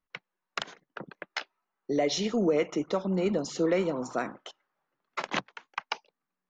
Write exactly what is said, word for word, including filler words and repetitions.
La girouette est ornée d'un soleil en zinc.